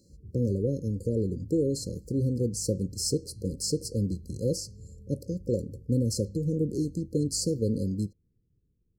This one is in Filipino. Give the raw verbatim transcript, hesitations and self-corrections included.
Pangalawa ang Kuala Lumpur sa three hundred seventy-six point six megabits per second at Auckland na nasa two hundred eighty point seven megabits per second.